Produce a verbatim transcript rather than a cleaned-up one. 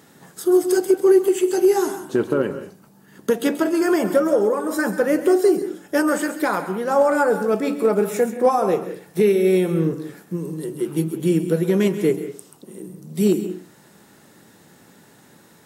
sono stati i politici italiani. Certamente. Perché praticamente loro hanno sempre detto sì e hanno cercato di lavorare su una piccola percentuale di, di, di praticamente di